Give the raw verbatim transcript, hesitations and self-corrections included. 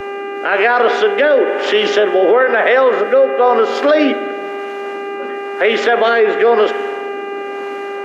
I got us a goat. She said, well, where in the hell's the goat going to sleep? He said, well, he's going to